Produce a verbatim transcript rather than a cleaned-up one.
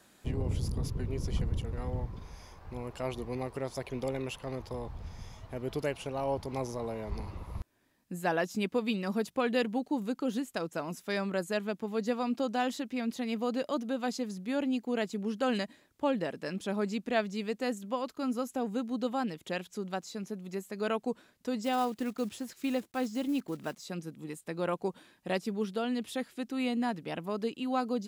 Chodziło wszystko z piwnicy, się wyciągało, no każdy, bo my akurat w takim dole mieszkamy, to jakby tutaj przelało, to nas zaleje. No. Zalać nie powinno, choć polder Buków wykorzystał całą swoją rezerwę powodziową, to dalsze piętrzenie wody odbywa się w zbiorniku Racibórz Dolny. Polder ten przechodzi prawdziwy test, bo odkąd został wybudowany w czerwcu dwa tysiące dwudziestego roku, to działał tylko przez chwilę w październiku dwa tysiące dwudziestego roku. Racibórz Dolny przechwytuje nadmiar wody i łagodzi